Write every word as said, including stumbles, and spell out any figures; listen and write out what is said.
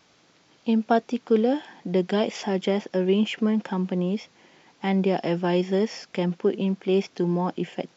in particular the guide suggests arrangement companies and their advisers can put in place to more effectively